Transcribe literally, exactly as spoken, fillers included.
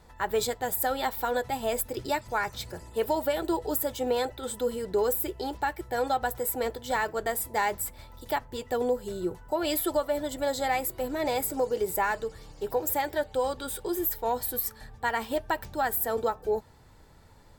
a vegetação e a fauna terrestre e aquática, revolvendo os sedimentos do Rio Doce e impactando o abastecimento de água das cidades que capitam no rio. Com isso, o governo de Minas Gerais permanece mobilizado e concentra todos os esforços para a repactuação do acordo.